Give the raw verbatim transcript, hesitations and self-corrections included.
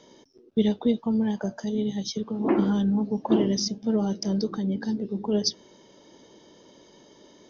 Birakwiye ko muri aka karere hashyirwaho ahantu ho gukorera siporo hatandukanye kandi gukora siporo